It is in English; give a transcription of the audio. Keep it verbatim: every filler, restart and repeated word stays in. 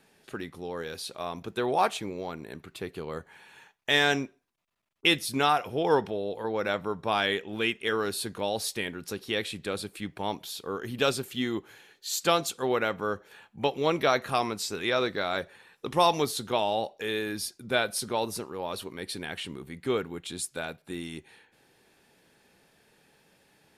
pretty glorious. Um, but they're watching one in particular, and it's not horrible or whatever by late era Seagal standards. Like, he actually does a few bumps, or he does a few stunts or whatever. But one guy comments to the other guy, the problem with Seagal is that Seagal doesn't realize what makes an action movie good, which is that the